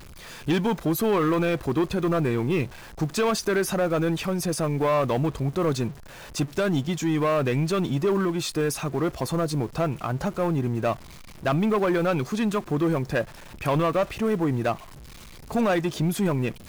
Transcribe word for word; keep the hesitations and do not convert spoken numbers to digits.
일부 보수 언론의 보도 태도나 내용이 국제화 시대를 살아가는 현 세상과 너무 동떨어진 집단 이기주의와 냉전 이데올로기 시대의 사고를 벗어나지 못한 안타까운 일입니다. 난민과 관련한 후진적 보도 형태, 변화가 필요해 보입니다. 콩 아이디 김수형님,